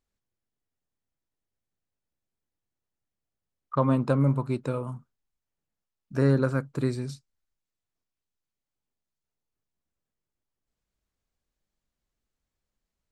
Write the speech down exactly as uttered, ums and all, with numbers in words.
Coméntame un poquito de las actrices.